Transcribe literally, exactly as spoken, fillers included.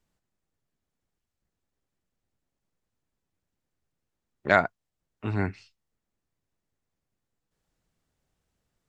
Ah, ujú.